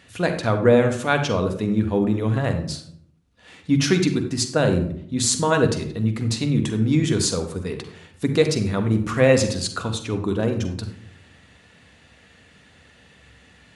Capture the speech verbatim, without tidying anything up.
Reflect how rare and fragile a thing you hold in your hands. You treat it with disdain, you smile at it, and you continue to amuse yourself with it, forgetting how many prayers it has cost your good angel to